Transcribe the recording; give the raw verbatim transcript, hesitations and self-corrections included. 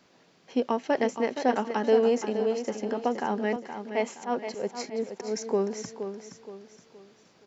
he offered A snapshot of other ways in which the Singapore Government has sought to achieve those goals